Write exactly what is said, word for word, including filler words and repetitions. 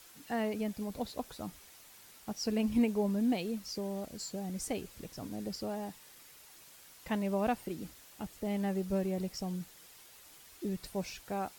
är gentemot oss också. Att så länge ni går med mig så, så är ni safe liksom. Eller så är, kan ni vara fri. Att det är när vi börjar liksom utforska